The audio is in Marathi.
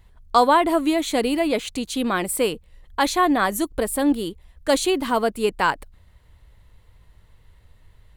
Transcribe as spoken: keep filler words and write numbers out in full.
अवाढव्य शरीरयष्टीची माणसे अशा नाजूक प्रसंगी कशी धावत येतात.